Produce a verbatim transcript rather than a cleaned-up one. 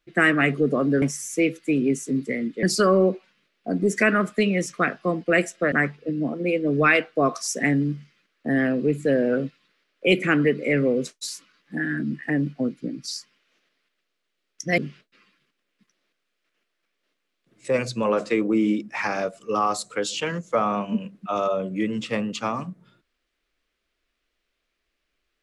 time I go on the safety is in danger. So uh, this kind of thing is quite complex, but like in, only in a white box and uh, with uh, eight hundred arrows um, and audience. Thank you. Thanks, Malati. We have last question from uh, Yun Chen Chang.